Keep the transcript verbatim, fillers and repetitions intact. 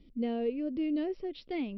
No, you'll do no such thing.